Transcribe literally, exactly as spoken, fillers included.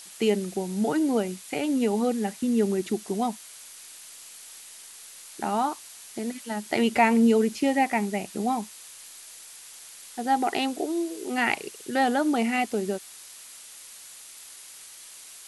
tiền của mỗi người sẽ nhiều hơn là khi nhiều người chụp, đúng không? Đó, thế nên là tại vì càng nhiều thì chia ra càng rẻ, đúng không? Thật ra bọn em cũng ngại, bây giờ lớp mười hai tuổi rồi